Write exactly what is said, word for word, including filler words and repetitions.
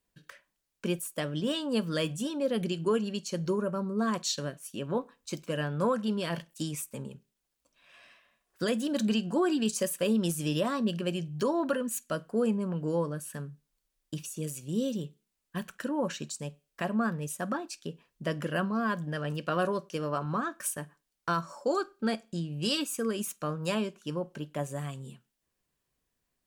Представление Владимира Григорьевича Дурова-младшего с его четвероногими артистами. Владимир Григорьевич со своими зверями говорит добрым, спокойным голосом. И все звери, от крошечной карманной собачки до громадного неповоротливого Макса, охотно и весело исполняют его приказания.